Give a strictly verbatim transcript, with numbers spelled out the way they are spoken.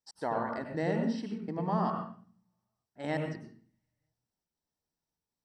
star, and then she became a mom. And